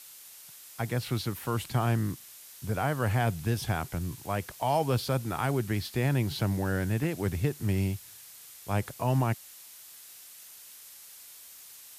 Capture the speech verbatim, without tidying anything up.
I guess was the first time that I ever had this happen. Like all of a sudden I would be standing somewhere and it, it would hit me like, oh my,